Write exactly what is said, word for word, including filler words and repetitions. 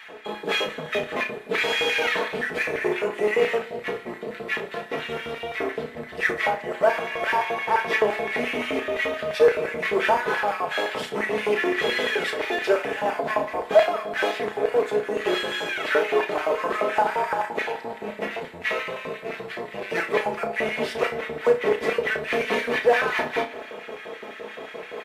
You're gonna be stuck with it till you die.